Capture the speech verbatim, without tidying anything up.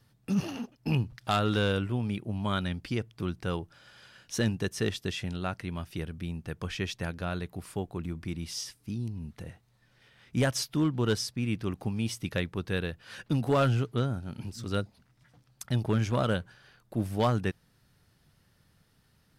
al lumii umane în pieptul tău se întețește și în lacrima fierbinte pășește agale cu focul iubirii sfinte. Ia-ți tulbură spiritul cu mistica-i putere, încoanjo- uh, scuzați, înconjoară cu voal de